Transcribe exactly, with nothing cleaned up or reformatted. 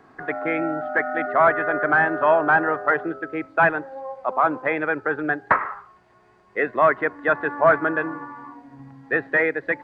The king strictly charges and commands all manner of persons to keep silence upon pain of imprisonment. His Lordship Justice Horsmanden, this day the sixth